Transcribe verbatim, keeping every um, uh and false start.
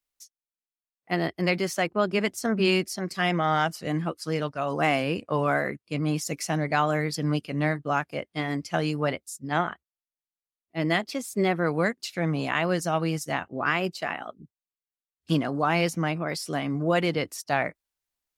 And, and they're just like, well, give it some bute, some time off, and hopefully it'll go away, or give me six hundred dollars and we can nerve block it and tell you what it's not. And that just never worked for me. I was always that why child. You know, why is my horse lame? What did it start?